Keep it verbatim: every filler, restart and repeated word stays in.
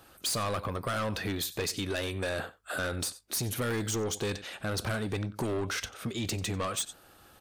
Sarlacc on the ground, who's basically laying there and seems very exhausted and has apparently been gorged from eating too much.